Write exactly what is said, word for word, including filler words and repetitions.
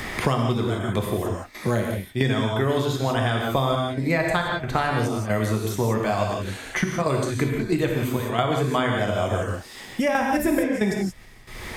prom with a record before. Right. You know, girls just want to have fun. Yeah, Time After Time was on there. It was a slower ballad. True Colors is a completely different flavor. I always admired that about her. Yeah, it's amazing.